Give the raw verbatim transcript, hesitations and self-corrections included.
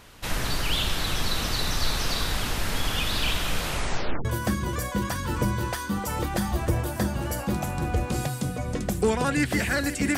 وراني في حالة إذا